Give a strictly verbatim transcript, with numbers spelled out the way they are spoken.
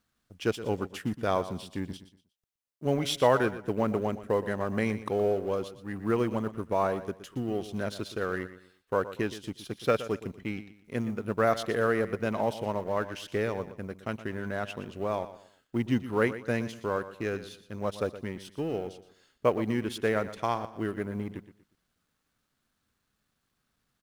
just over two thousand students. When we started the one-to-one program, our main goal was we really want to provide the tools necessary for our kids to successfully compete in the Nebraska area, but then also on a larger scale in the country and internationally as well. We do great things for our kids in Westside Community Schools, but we knew to stay on top, we were going to need to